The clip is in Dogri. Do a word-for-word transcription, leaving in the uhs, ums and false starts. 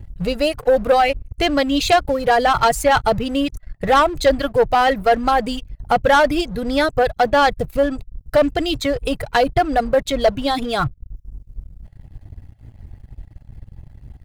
विवेक ओबेराय ते मनीशा कोइराला आसेआ अभिनीत रामचंद्र गोपाल वर्मा दी अपराधी दुनिया पर अधारत फिल्म कंपनी च इक आइटम नंबर च लब्भियां हियां।